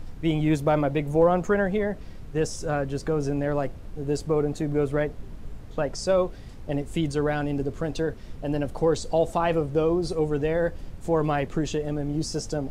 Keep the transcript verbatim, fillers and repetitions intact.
being used by my big Voron printer here. This uh, just goes in there like this Bowden tube goes right like so, and it feeds around into the printer. And then of course all five of those over there for my Prusa M M U system